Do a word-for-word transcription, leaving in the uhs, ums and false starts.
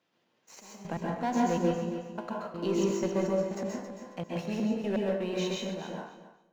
Fantastic is civil and P V P recreation club.